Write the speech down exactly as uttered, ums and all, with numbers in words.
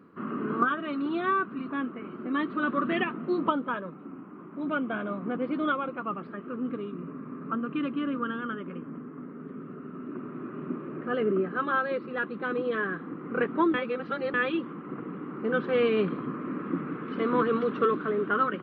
Madre mía, flipante. Se me ha hecho la portera un pantano. Un pantano. Necesito una barca para pasar. Esto es increíble. Cuando quiere, quiere y buena gana de querer. Qué alegría. Vamos a ver si la pica mía responde y que me suenen ahí. Que no se, se mojen mucho los calentadores.